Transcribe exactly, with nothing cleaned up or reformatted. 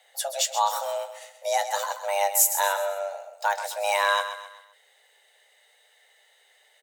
zugesprochen wird, da hat man jetzt ähm, deutlich mehr